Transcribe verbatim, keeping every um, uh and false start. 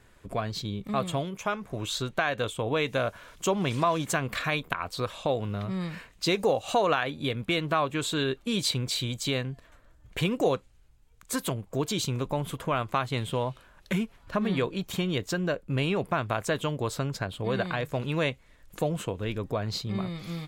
关系啊，从川普时代的所谓的中美贸易战开打之后呢，嗯，结果后来演变到就是疫情期间，苹果这种国际型的公司突然发现说，哎，他们有一天也真的没有办法在中国生产所谓的 iPhone，、嗯、因为封锁的一个关系嘛，嗯嗯，